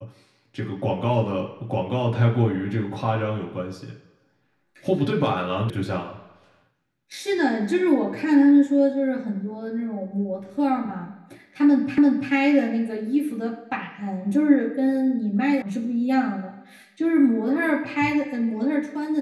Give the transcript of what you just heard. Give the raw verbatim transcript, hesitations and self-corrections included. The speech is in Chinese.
这个广告的广告太过于这个夸张有关系，货不对版了，就像是的，就是我看他们说，就是很多那种模特儿嘛，他们他们拍的那个衣服的版，就是跟你卖的是不一样的。就是模特儿拍的，呃，模特儿穿的